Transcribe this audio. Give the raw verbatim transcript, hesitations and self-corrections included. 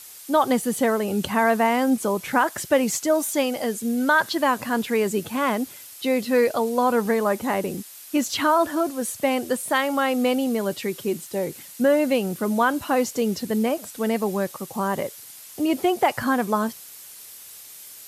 Not necessarily in caravans or trucks, but he's still seen as much of our country as he can due to a lot of relocating. His childhood was spent the same way many military kids do, moving from one posting to the next whenever work required it. And you'd think that kind of life